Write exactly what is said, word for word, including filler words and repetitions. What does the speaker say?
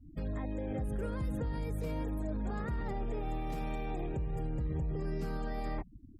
А ты раскрой свое сердце, поверь.